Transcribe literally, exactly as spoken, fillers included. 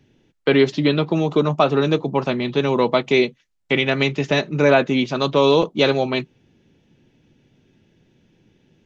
pero yo estoy viendo como que unos patrones de comportamiento en Europa que genuinamente están relativizando todo y al momento